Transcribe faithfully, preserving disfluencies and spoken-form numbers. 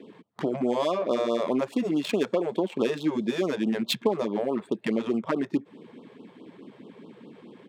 pour moi. Euh, on a fait une émission il n'y a pas longtemps sur la S V O D, on avait mis un petit peu en avant le fait qu'Amazon Prime était